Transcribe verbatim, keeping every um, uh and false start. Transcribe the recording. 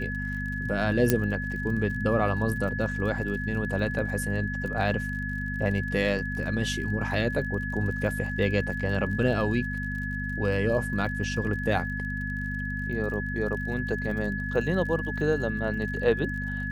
بقى لازم انك تكون بتدور على مصدر دخل واحد واتنين وتلاتة، بحيث ان انت تبقى عارف يعني ت- تمشي امور حياتك وتكون بتكفي احتياجاتك. يعني ربنا يقويك ويقف معاك في الشغل بتاعك. يا رب يا رب، وانت كمان. خلينا برضو كده لما نتقابل